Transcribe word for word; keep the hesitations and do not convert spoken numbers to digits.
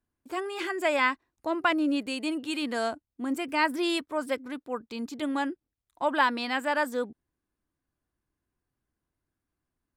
बिथांनि हान्जाया कम्पानिनि दैदेनगिरिनो मोनसे गाज्रि प्रजेक्ट रिपर्ट दिन्थिदोंमोन, अब्ला मेनेजारआ जोबोद